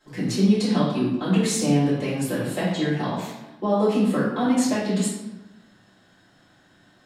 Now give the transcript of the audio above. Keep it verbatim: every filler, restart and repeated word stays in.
Continue to help you understand the things that affect your health while looking for unexpected